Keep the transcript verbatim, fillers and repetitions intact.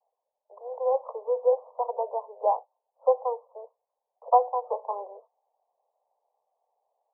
dix-neuf rue Joseph Sarda Garriga, soixante-six, trois cent soixante-dix.